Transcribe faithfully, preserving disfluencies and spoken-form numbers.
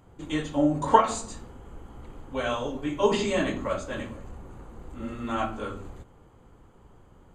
its own crust. Well, the oceanic crust anyway, not the